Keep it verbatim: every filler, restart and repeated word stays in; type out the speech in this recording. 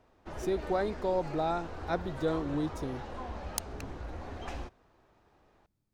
Se kuwain ko bla Abidjan Waiting.